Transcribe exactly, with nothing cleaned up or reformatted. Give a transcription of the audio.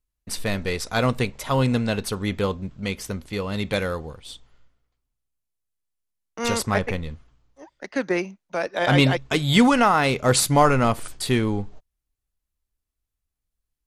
fan base. I don't think telling them that it's a rebuild makes them feel any better or worse. Mm, Just my think, opinion. It could be, but I, I mean, I, I, you and I are smart enough to